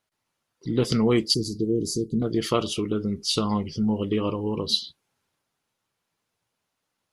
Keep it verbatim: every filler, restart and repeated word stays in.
Tella tenwa yettas-d ɣur-s akken ad ifaṛes ula d netta deg tmuɣli ɣer ɣur-s.